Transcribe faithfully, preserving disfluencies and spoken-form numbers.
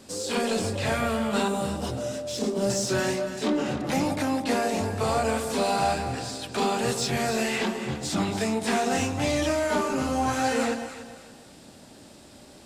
Sweet as caramel, she's the same. Think I'm getting butterflies, but it's really something telling me to run away.